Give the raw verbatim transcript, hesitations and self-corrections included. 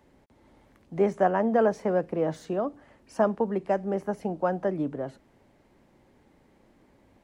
Des de l'any de la seva creació s'han publicat més de cinquanta llibres.